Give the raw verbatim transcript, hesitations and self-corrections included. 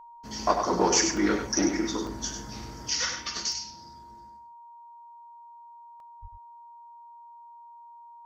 आपका बहुत शुक्रिया, थैंक यू सो मच।